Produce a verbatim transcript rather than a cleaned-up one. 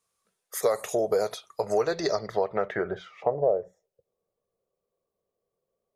fragt Robert, obwohl er die Antwort natürlich schon weiß.